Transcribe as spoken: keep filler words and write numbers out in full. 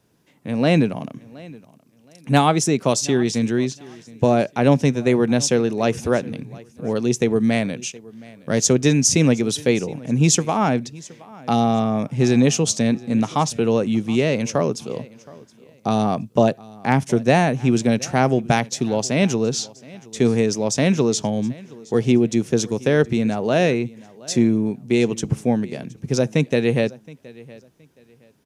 and it landed on him. Now, obviously, it caused serious injuries, but I don't think that they were necessarily life-threatening, or at least they were managed, right? So it didn't seem like it was fatal. And he survived uh, his initial stint in the hospital at U V A in Charlottesville. Uh, but after that, he was going to travel back to Los Angeles, to his Los Angeles home, where he would do physical therapy in L A to be able to perform again. Because I think that it had...